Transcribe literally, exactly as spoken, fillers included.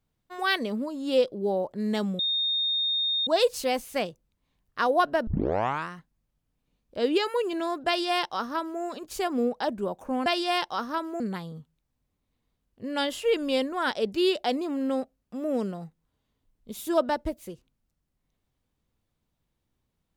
mmoa ne ho yie wɔ nna mu. Wei kyerɛ sɛ, awɔ bɛba. Ewiem nwunu bɛyɛ ɔha mu nkyɛmu aduɔkron bɛyɛ ɔha mu nan. Nnɔnhwere mmienu a edi anim no mu no, nsuo bɛpete.